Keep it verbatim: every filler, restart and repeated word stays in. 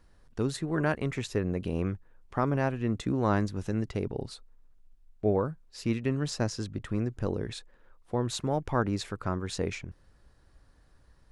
Those who were not interested in the game promenaded in two lines within the tables, or, seated in recesses between the pillars, formed small parties for conversation.